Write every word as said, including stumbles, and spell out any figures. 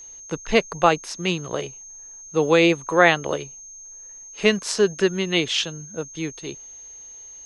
The pick bites meanly, the wave grandly, hints a diminution of beauty.